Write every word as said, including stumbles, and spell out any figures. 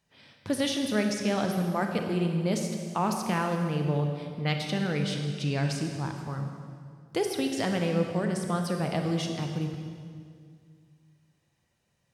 positions RigScale as the market-leading NIST OSCAL-enabled next-generation G R C platform. This week's M and A report is sponsored by Evolution Equity.